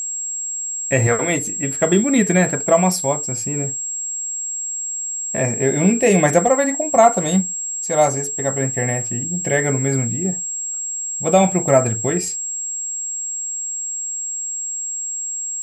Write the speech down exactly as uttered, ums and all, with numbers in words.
É, realmente, e fica bem bonito, né? Até pra tirar umas fotos assim, né? É, eu, eu não tenho, mas dá pra ver de comprar também. Sei lá, às vezes pegar pela internet e entrega no mesmo dia. Vou dar uma procurada depois.